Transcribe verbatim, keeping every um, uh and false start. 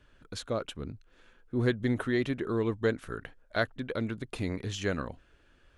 a Scotsman, who had been created Earl of Brentford, acted under the king as general.